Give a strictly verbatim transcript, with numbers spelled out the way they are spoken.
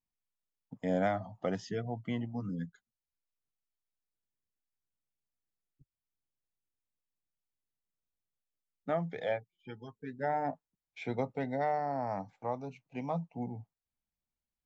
Era, parecia roupinha de boneca. Não, é, chegou a pegar, chegou a pegar fralda de prematuro.